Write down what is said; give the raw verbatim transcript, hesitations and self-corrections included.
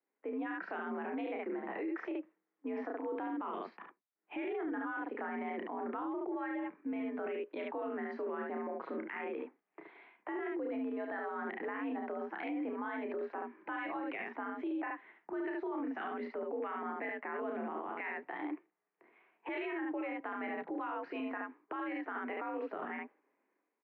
Sitten jakso numero neljäkymmentäyksi, jossa puhutaan valosta. Helianna Haartikainen on valokuvaaja, mentori ja kolmen suloisen muksun äiti. Tänään kuitenkin jutellaan lähinnä tuossa ensin mainitusta, tai oikeastaan siitä, kuinka Suomessa onnistuu kuvaamaan pelkkää luonnonvaloa käyttäen. Helianna kuljettaa meidät kuvauksiinsa, paljastaa mitä kalustoa hän